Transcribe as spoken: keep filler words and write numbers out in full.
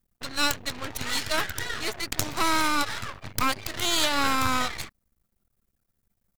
de mulțumită este cumva a treia